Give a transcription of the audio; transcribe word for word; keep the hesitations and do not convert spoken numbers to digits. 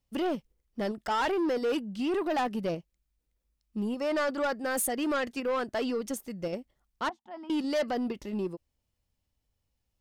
ವ್ರೇ, ನನ್ ಕಾರಿನ್ ಮೇಲೆ ಗೀರುಗಳಾಗಿದೆ. ನೀವೇನಾದ್ರೂ ಅದ್ನ ಸರಿ ಮಾಡ್ತೀರೋ ಅಂತ ಯೋಚಿಸ್ತಿದ್ದೆ, ಅಷ್ಟ್ರಲ್ಲಿ ಇಲ್ಲೇ ಬಂದ್ಬಿಟ್ರಿ ನೀವು.